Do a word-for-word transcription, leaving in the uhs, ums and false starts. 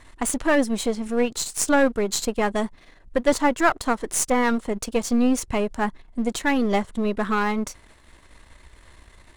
I suppose we should have reached Slowbridge together, but that I dropped off at Stamford to get a newspaper, and the train left me behind.